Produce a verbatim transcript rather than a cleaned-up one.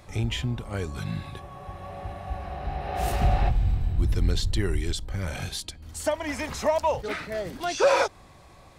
ancient island with a mysterious past. Somebody's in trouble! Okay. My God.